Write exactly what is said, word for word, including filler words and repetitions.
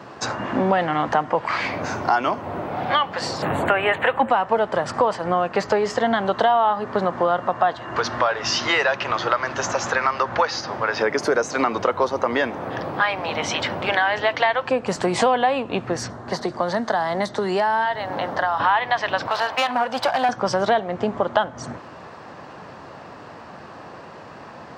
Bueno, no, tampoco. ¿Ah, no? No, pues estoy despreocupada por otras cosas. No ve que estoy estrenando trabajo y pues no puedo dar papaya. Pues pareciera que no solamente está estrenando puesto, pareciera que estuviera estrenando otra cosa también. Ay, mire, Ciro, de una vez le aclaro que, que estoy sola y, y pues que estoy concentrada en estudiar, en, en trabajar, en hacer las cosas bien, mejor dicho, en las cosas realmente importantes.